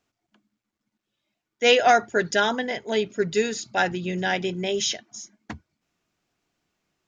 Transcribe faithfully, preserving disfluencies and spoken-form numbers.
They are predominantly produced by the United Nations.